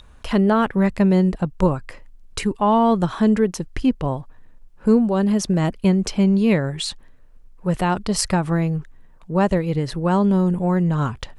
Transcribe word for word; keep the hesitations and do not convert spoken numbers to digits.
cannot recommend a book to all the hundreds of people whom one has met in ten years without discovering whether it is well known or not.